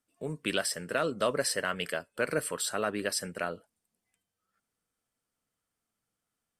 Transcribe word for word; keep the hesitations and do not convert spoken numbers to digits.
Un pilar central d'obra ceràmica per reforçar la biga central.